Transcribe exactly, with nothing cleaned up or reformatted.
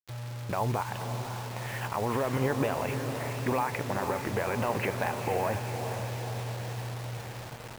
Don't bite. I was rubbing your belly. You like it when I rub your belly, don't you, fat boy?